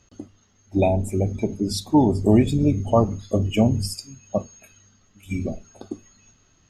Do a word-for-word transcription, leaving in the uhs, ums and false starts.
The land selected for the school was originally part of Johnston Park, Geelong.